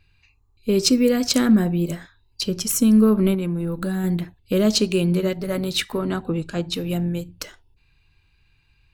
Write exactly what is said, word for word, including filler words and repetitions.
Ekibira ky'amabira kye kisinga obunene mu Uganda era kigendera ddala ne kikoona ku bikajjo bya Mmetta.